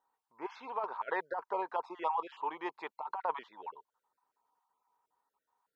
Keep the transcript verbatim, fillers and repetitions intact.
বেশিরভাগ হাড়ের ডাক্তারের কাছেই আমাদের শরীরের চেয়ে টাকাটা বেশি বড়।